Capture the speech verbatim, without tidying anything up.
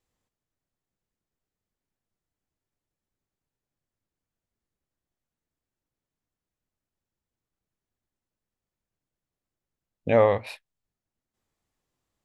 اه